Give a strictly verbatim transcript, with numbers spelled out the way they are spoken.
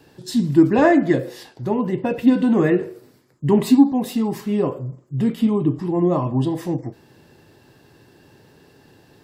type de blague dans des papillotes de Noël. Donc si vous pensiez offrir deux kilos de poudre noire à vos enfants pour